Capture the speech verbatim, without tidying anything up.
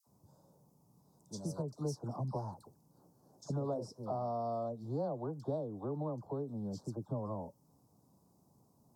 She's like, listen, I'm black. And they're like, uh, yeah, we're gay. We're more important than you. And she's like, no, no.